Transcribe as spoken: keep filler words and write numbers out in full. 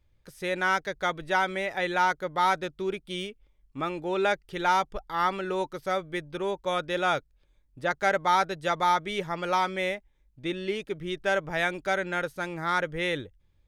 सेनाक कब्जामे अयलाक बाद तुर्की, मंगोलक खिलाफ आम लोकसभ विद्रोह कऽ देलक, जकर बाद जवाबी हमलामे दिल्लीक भीतर भयङ्कर नरसंहार भेल।